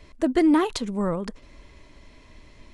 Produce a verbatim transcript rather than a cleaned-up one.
The benighted world